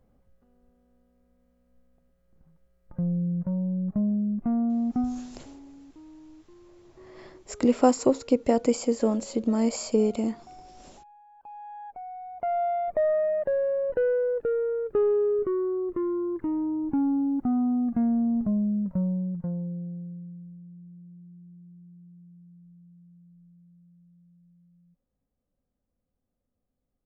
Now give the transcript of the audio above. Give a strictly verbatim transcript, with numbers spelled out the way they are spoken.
Склифосовский пятый сезон седьмая серия.